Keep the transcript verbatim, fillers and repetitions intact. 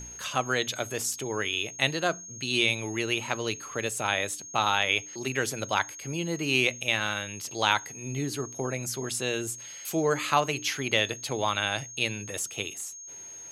coverage of this story ended up being really heavily criticized by leaders in the Black community and Black news reporting sources for how they treated Tawana in this case.